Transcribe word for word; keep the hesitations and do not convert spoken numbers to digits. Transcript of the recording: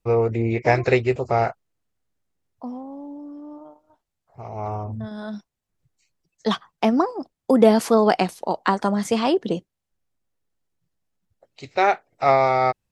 Kalau di pantry gitu, Kak. Oh, Um, nah. Lah, emang udah full W F O atau masih hybrid? kita